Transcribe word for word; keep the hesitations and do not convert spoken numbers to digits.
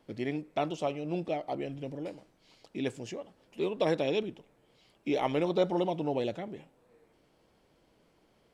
que tienen tantos años, nunca habían tenido problemas. Y les funciona. Tú tienes tu tarjeta de débito. Y a menos que te dé problemas, tú no vas y la cambias.